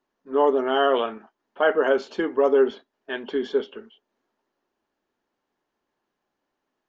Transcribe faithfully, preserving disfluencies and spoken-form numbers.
Northern Ireland. Piper has two brothers and two sisters.